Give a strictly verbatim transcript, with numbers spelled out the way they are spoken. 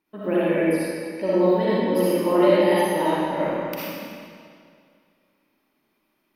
of records, the woman was recorded as a black girl.